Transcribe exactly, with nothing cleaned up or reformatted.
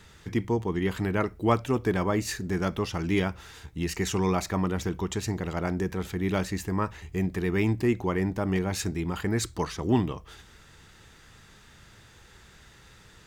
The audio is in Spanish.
Este tipo podría generar cuatro terabytes de datos al día, y es que solo las cámaras del coche se encargarán de transferir al sistema entre veinte y cuarenta megas de imágenes por segundo.